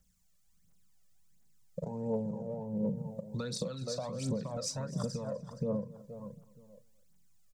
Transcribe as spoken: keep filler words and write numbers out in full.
والله سؤال صعب شوية، بس هات اختيارات اختيارات.